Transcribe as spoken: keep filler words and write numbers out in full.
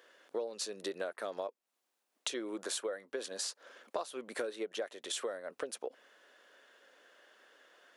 Rowlandson did not come up to the swearing business, possibly because he objected to swearing on principle.